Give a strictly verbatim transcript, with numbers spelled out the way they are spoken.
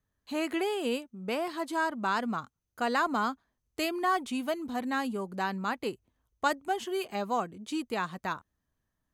હેગડેએ બે હજાર બારમાં કલામાં તેમના જીવનભરના યોગદાન માટે પદ્મશ્રી એવોર્ડ જીત્યા હતા.